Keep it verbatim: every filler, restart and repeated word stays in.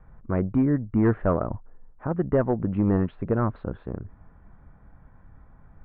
My dear, dear fellow, how the devil did you manage to get off so soon?